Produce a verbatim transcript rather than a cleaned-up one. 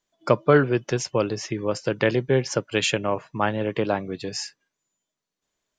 Coupled with this policy was the deliberate suppression of minority languages.